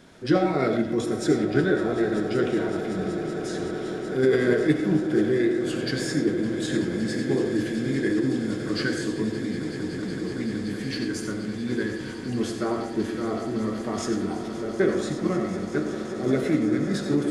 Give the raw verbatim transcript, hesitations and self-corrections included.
Già l'impostazione generale era già chiara fin dall'inizio eh, e tutte le successive evoluzioni si può definire un processo continuo, quindi è difficile stabilire uno stacco fra una fase e l'altra, però sicuramente alla fine del discorso